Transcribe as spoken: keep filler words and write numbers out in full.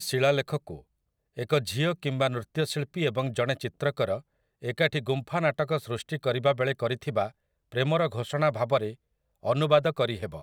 ଶିଳାଲେଖକୁ, ଏକ ଝିଅ କିମ୍ବା ନୃତ୍ୟଶିଳ୍ପୀ ଏବଂ ଜଣେ ଚିତ୍ରକର ଏକାଠି ଗୁମ୍ଫା ନାଟକ ସୃଷ୍ଟି କରିବା ବେଳେ କରିଥିବା ପ୍ରେମର ଘୋଷଣା ଭାବରେ ଅନୁବାଦ କରିହେବ ।